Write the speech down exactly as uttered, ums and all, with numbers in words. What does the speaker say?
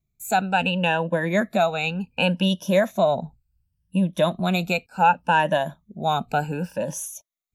somebody know where you're going and be careful. You don't want to get caught by the Wampa Hoofus.